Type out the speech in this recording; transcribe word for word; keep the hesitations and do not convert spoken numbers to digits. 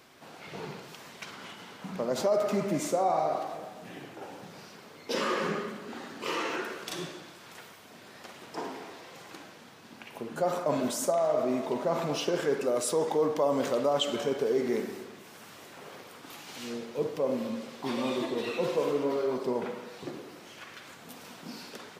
פרשת כי תישא כל כך עמוסה והיא כל כך מושכת לעסוק כל פעם מחדש בחטא העגל. עוד פעם ללמוד אותו, עוד פעם ללמוד אותו.